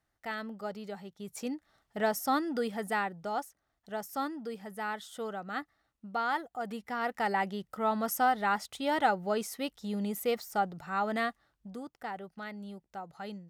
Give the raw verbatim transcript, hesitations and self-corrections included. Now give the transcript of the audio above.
काम गरिरहेकी छिन् र सन् दुई हजार दस र सन् दुई हजार सोह्रमा बाल अधिकारका लागि क्रमशः राष्ट्रिय र वैश्विक युनिसेफ सद्भावना दूतका रूपमा नियुक्त भइन्।